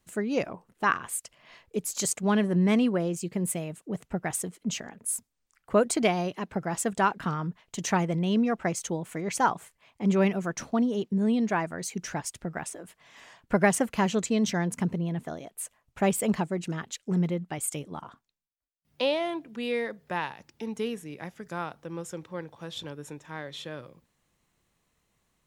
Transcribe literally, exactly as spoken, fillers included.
for you fast. It's just one of the many ways you can save with Progressive Insurance. Quote today at progressive dot com to try the Name Your Price tool for yourself and join over twenty-eight million drivers who trust Progressive. Progressive Casualty Insurance Company and Affiliates. Price and coverage match limited by state law. And we're back. And Daisy, I forgot the most important question of this entire show.